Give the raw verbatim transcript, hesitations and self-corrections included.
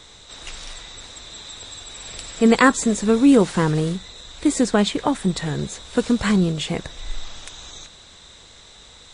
In the absence of a real family, this is where she often turns for companionship.